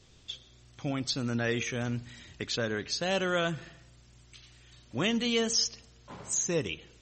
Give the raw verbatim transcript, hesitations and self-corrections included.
points in the nation, et cetera, et cetera. Windiest city.